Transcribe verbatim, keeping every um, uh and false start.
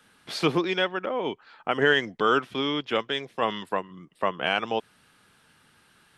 Absolutely never know. I'm hearing bird flu jumping from from from animals